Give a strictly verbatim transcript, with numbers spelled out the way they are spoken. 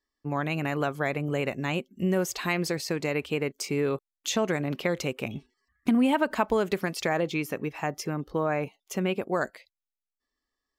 morning and I love writing late at night. And those times are so dedicated to children and caretaking. And we have a couple of different strategies that we've had to employ to make it work.